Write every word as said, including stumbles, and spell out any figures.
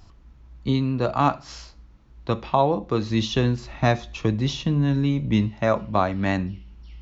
In the arts, the power positions have traditionally been held by men.